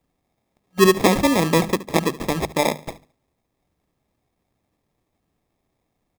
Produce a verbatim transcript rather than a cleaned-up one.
You return to membership to the transport.